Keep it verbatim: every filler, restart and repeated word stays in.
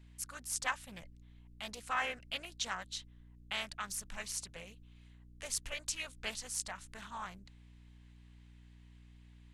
It's good stuff in it, and if I am any judge, and I'm supposed to be, there's plenty of better stuff behind.